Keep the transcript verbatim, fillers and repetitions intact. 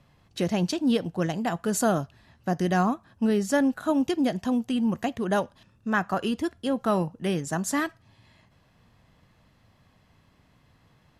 trở thành trách nhiệm của lãnh đạo cơ sở, và từ đó người dân không tiếp nhận thông tin một cách thụ động mà có ý thức yêu cầu để giám sát.